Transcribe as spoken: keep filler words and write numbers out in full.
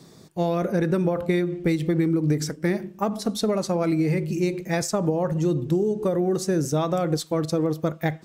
और rhythm bot के page पे भी हम लोग देख सकते हैं। अब सबसे बड़ा सवाल ये है कि एक ऐसा बॉट जो दो करोड़ से ज़्यादा डिस्कॉर्ड सर्वर्स पर एक्ट